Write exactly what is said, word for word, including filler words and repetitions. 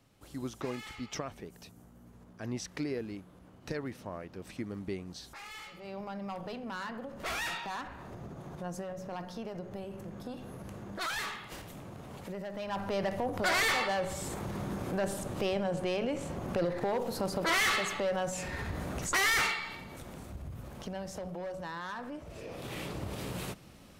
he was going to be trafficked, and he's clearly terrified of human beings. Veio um animal bem magro, tá? Nós vemos pela quilha do peito aqui. Ele já tem a perda completa das, das penas deles, pelo corpo, só sobre essas penas que, que não estão boas na ave.